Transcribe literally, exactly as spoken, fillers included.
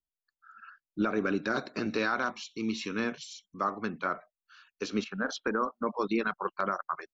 La rivalitat entre àrabs i missioners va augmentar; els missioners, però, no podien aportar armament.